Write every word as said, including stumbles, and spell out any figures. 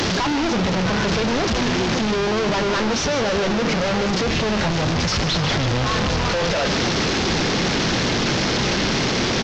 dan hier sind wir dann competitive, guardándose y viendo que realmente quieren cambiar muchas cosas.